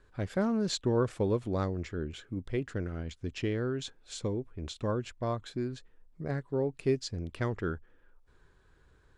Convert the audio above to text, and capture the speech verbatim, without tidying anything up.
I found the store full of loungers who patronized the chairs, soap and starch boxes, mackerel kits, and counter.